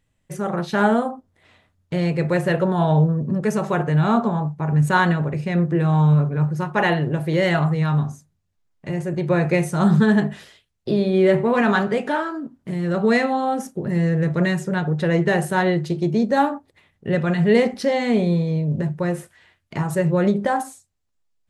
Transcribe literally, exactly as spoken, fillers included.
queso rallado, eh, que puede ser como un, un queso fuerte, ¿no? Como parmesano, por ejemplo, los que usás para el- los fideos, digamos. Ese tipo de queso. Y después, bueno, manteca, eh, dos huevos, cu- eh, le pones una cucharadita de sal chiquitita, le pones leche y después haces bolitas